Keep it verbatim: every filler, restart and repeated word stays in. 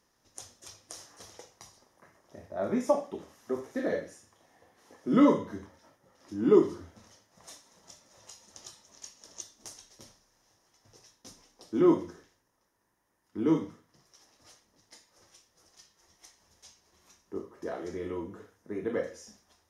Detta är risotto. Duktig bebis. Lugg. Lugg. Lugg. Lugg. Duktig, det är lugg. Ridder bebis.